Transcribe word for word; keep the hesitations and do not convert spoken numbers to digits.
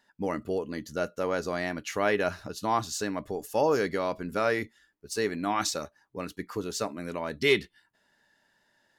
More importantly to that, though, as I am a trader, it's nice to see my portfolio go up in value, but it's even nicer when it's because of something that I did.